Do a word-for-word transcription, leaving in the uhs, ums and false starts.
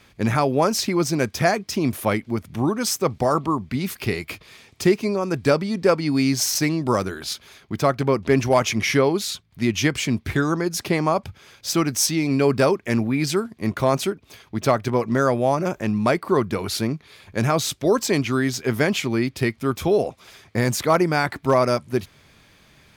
and how once he was in a tag team fight with Brutus the Barber Beefcake, taking on the W W E's Singh Brothers. We talked about binge-watching shows. The Egyptian pyramids came up. So did seeing No Doubt and Weezer in concert. We talked about marijuana and microdosing and how sports injuries eventually take their toll. And Scotty Mac brought up that